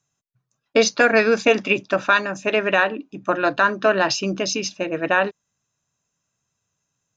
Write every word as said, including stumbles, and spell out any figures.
Esto reduce el triptófano cerebral y por lo tanto la síntesis cerebral.